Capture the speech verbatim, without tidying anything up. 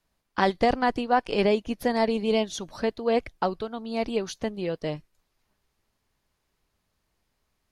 Alternatibak eraikitzen ari diren subjektuek autonomiari eusten diote.